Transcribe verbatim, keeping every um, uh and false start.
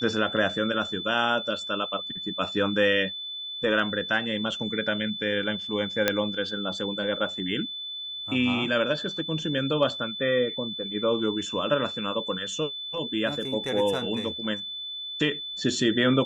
desde la creación de la ciudad hasta la participación de, de Gran Bretaña y más concretamente la influencia de Londres en la Segunda Guerra Civil. Ajá. Y la verdad es que estoy consumiendo bastante contenido audiovisual relacionado con eso. Vi hace ah, poco un documental. Sí, sí, sí, vi un